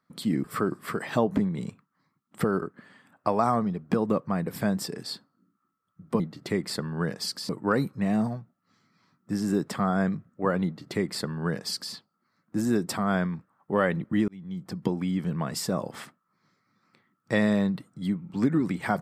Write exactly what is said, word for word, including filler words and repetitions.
you for, for helping me, for allowing me to build up my defenses, but I need to take some risks. But right now, this is a time where I need to take some risks. This is a time where I really need to believe in myself. And you literally have